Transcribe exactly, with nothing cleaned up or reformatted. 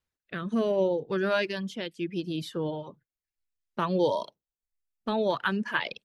然后我就会跟 ChatGPT 说，帮我帮我安排